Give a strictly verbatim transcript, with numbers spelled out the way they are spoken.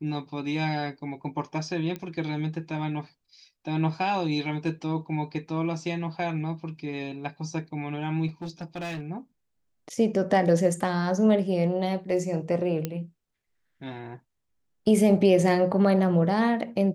no podía como comportarse bien porque realmente estaba, eno- estaba enojado y realmente todo como que todo lo hacía enojar, ¿no? Porque las cosas como no eran muy justas para él, ¿no? Sí, total, o sea, estaba sumergido en una depresión terrible. Ah, y se empiezan como a enamorar.